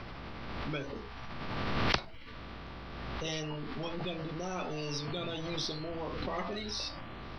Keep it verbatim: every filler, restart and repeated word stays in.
method. And what we're gonna do now is we're gonna use some more properties